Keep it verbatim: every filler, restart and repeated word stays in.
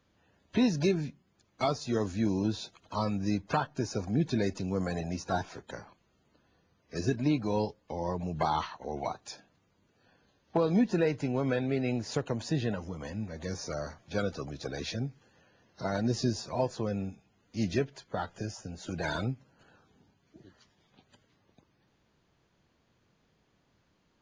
Please give us your views on the practice of mutilating women in East Africa. Is it legal or mubah or what? Well, mutilating women meaning circumcision of women, I guess uh, genital mutilation. Uh, and this is also in Egypt, practiced in Sudan.